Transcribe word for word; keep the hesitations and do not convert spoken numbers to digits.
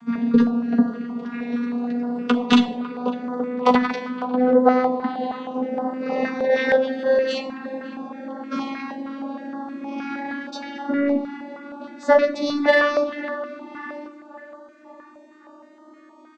seventeen now.